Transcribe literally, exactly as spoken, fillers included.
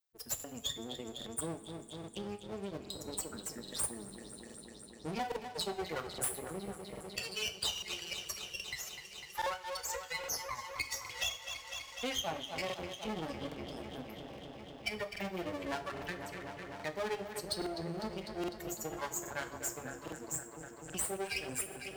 который в течение многих лет везде был сохранен свой бизнес и совершенствовал.